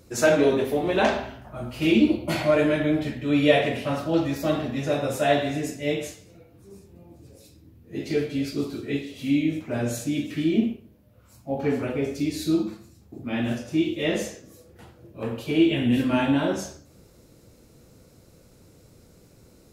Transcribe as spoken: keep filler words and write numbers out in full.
This will be the formula. Okay, what am I going to do here? I can transpose this one to this other side. This is x. H of g is equal to hg plus cp, open bracket t sub, minus ts. Okay, and then minus